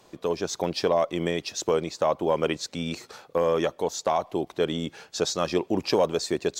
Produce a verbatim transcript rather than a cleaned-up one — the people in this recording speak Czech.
To, že skončila image Spojených států amerických jako státu, který se snažil určovat ve světě, co